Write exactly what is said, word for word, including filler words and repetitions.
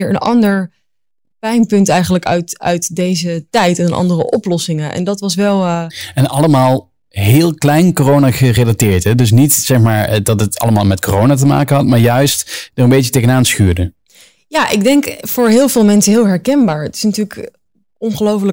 een ander pijnpunt eigenlijk uit, uit deze tijd en andere oplossingen. En dat was wel... Uh... En allemaal heel klein corona gerelateerd. Hè? Dus niet zeg maar dat het allemaal met corona te maken had, maar juist er een beetje tegenaan schuurde. Ja, ik denk voor heel veel mensen heel herkenbaar. Het is natuurlijk ongelooflijk